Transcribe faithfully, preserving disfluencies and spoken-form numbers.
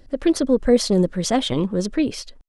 The principal person in the procession was a priest.